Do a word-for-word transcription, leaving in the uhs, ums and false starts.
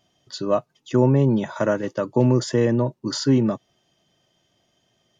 パンツは表面に貼られたゴム製の薄い膜をはく